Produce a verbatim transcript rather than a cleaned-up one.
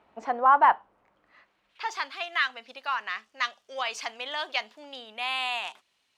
ฉันว่าแบบถ้าฉันให้นางเป็นพิธีกรนะนางอวยฉันไม่เลิกยันพรุ่งนี้แน่